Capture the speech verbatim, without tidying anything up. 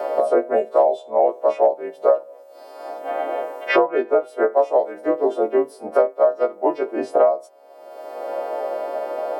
sekmīgi Kalns un Noļu pašvaldības daļu. Šobrīd darbs pie pašvaldības divtūkstoš divdesmit ceturtā gada budžeta izstrādes